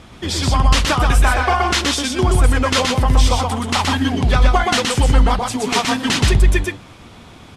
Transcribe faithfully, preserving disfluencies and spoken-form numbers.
She want to talk this time, she knows me no come from short with avenue. Girl, wind up, show me what you have in you. Tick tick tick tick.